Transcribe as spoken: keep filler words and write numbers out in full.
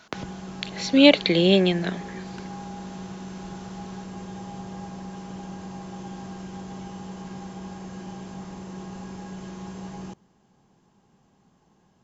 смерть ленина.